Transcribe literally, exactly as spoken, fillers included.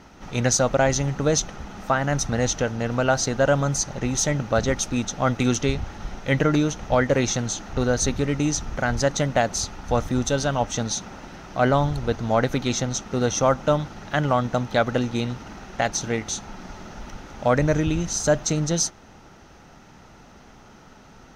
In a surprising twist, Finance Minister Nirmala Sitharaman's recent budget speech on Tuesday introduced alterations to the securities transaction tax for futures and options, along with modifications to the short-term and long-term capital gain tax rates. Ordinarily, such changes